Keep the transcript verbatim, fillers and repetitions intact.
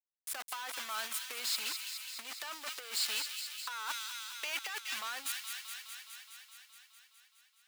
सपाट मांसपेशी, नितंब पेशी आ पेटक मांस